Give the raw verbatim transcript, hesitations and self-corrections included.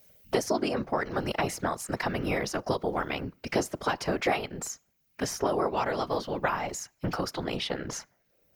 This will be important when the ice melts in the coming years of global warming because the plateau drains. The slower water levels will rise in coastal nations.